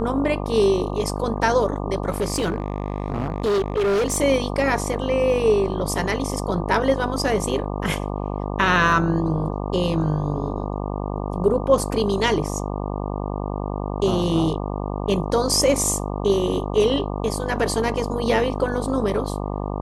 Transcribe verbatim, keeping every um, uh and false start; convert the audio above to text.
un hombre que es contador de profesión, Ajá. eh, pero él se dedica a hacerle los análisis contables, vamos a decir, a, a em, grupos criminales. Eh, entonces, eh, él es una persona que es muy hábil con los números